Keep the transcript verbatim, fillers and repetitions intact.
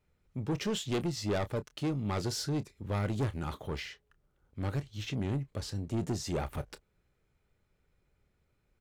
بہٕ چھُس ییٚمہِ ضِیافت کہِ مزٕ سۭتۍ واریاہ ناخۄش مگر یہ چھِ میٲنۍ پسندیدٕ ضِیافت۔